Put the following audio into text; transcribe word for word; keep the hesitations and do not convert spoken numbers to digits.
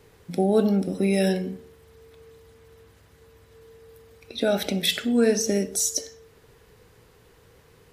Boden berühren, wie du auf dem Stuhl sitzt.